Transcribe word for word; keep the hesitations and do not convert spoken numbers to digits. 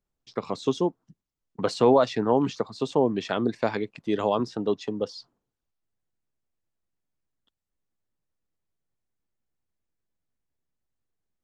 مش تخصصه. بس هو عشان هو مش تخصصه، هو مش عامل فيها حاجات كتير، هو عامل سندوتشين بس.